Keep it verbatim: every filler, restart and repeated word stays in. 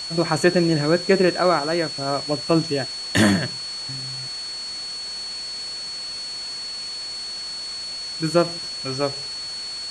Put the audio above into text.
برضه حسيت ان الهوايات كترت قوي عليا فبطلت يعني. بالظبط بالظبط.